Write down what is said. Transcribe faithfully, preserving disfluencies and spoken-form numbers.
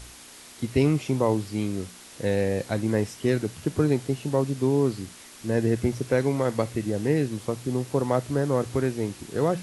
que tem um chimbalzinho é, ali na esquerda, porque, por exemplo, tem chimbal de doze, né? De repente você pega uma bateria mesmo, só que num formato menor, por exemplo. Eu acho